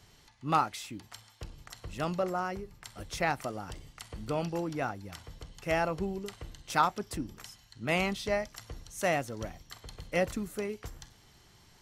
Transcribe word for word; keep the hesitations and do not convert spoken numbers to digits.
Mokshu, jambalaya, achafalaya, gumbo yaya, catahula, chapatulas, manshak, sazerac, etouffee,